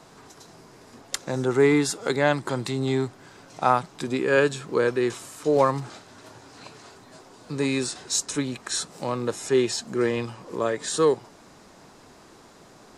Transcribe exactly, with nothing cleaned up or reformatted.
and the rays again continue uh, to the edge where they form these streaks on the face grain like so.